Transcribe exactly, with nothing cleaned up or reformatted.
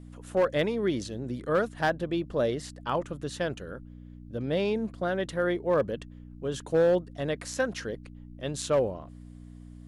for any reason the Earth had to be placed out of the center, the main planetary orbit was called an eccentric, and so on.